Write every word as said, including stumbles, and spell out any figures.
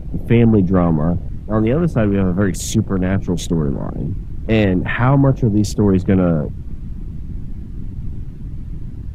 family drama. On the other side, we have a very supernatural storyline. And how much are these stories going to